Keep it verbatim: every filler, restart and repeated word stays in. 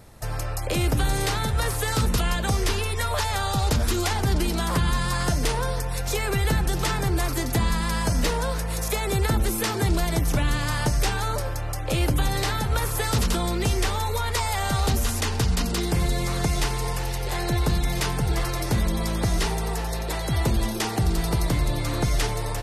If I love myself, I don't need no help to ever be my high, girl. Cheering at the bottom, not to die, girl. Standing up for something when it's right, girl. If I love myself, don't need no one else.